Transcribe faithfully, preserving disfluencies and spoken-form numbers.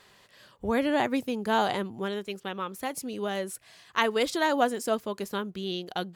where did everything go? And one of the things my mom said to me was, I wish that I wasn't so focused on being a